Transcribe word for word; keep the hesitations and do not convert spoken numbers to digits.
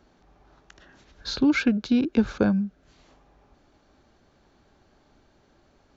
слушать ди фм